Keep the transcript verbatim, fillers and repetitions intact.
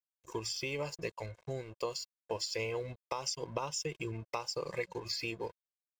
recursivas de conjuntos posee un paso base y un paso recursivo.